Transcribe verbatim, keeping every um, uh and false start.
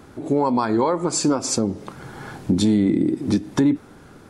Com a maior vacinação de, de tríplice